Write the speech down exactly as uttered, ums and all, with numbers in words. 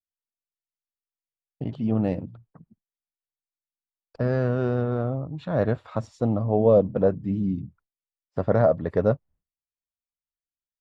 اليونان. أه مش عارف، حاسس ان هو البلد دي سافرها قبل كده.